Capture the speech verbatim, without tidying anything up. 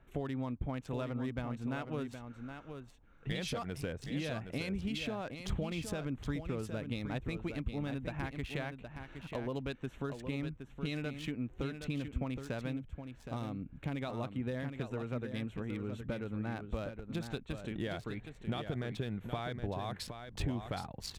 forty-one points, eleven rebounds, and that was and that was and shot, seven assists. Yeah, and he yeah, shot and twenty-seven he shot free throws that game. I think we implemented the Hack-a-Shack a little bit this first game. This first he ended up shooting thirteen of twenty-seven. Um, kind of got um, lucky there because there was other games where he was better than that. But just a, just a yeah. freak. Not to mention five blocks, two fouls.